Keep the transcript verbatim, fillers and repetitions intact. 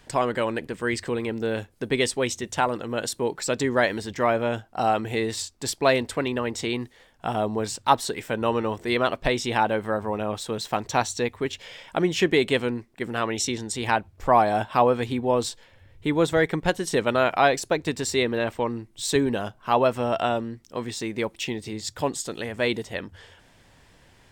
time ago on Nick De Vries calling him the, the biggest wasted talent of motorsport, because I do rate him as a driver. Um, his display in twenty nineteen um, was absolutely phenomenal. The amount of pace he had over everyone else was fantastic, which, I mean, should be a given, given how many seasons he had prior. However, he was he was very competitive, and I, I expected to see him in F one sooner. However, um, obviously the opportunities constantly evaded him.